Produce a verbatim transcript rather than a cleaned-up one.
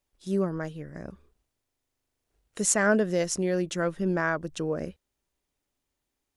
You are my hero." The sound of this nearly drove him mad with joy.